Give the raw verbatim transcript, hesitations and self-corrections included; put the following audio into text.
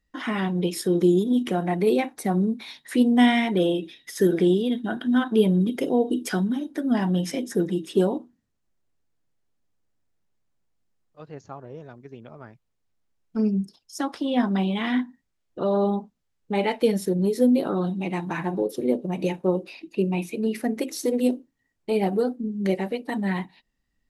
hàng để xử lý như kiểu là df.fina để xử lý nó nó điền những cái ô bị trống ấy, tức là mình sẽ xử lý thiếu. Ơ thế sau đấy làm cái gì nữa mày? Ừ. Sau khi là mày đã ờ, mày đã tiền xử lý dữ liệu rồi, mày đảm bảo là bộ dữ liệu của mày đẹp rồi, thì mày sẽ đi phân tích dữ liệu. Đây là bước người ta viết tắt là